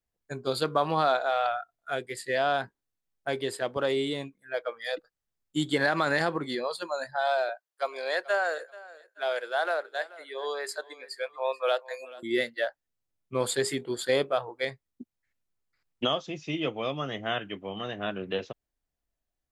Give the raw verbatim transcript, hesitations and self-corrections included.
Entonces vamos a, a- a que sea, a que sea por ahí en, en la camioneta. ¿Y quién la maneja? Porque yo no sé manejar camioneta. La verdad, la verdad es que yo esas dimensiones no, no las tengo muy bien ya. No sé si tú sepas o qué. No, sí, sí, yo puedo manejar, yo puedo manejar. De eso